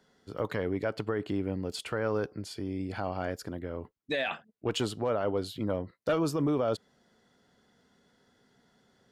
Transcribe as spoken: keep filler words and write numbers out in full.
okay, we got to break even. Let's trail it and see how high it's going to go. Yeah. Which is what I was, you know, that was the move I was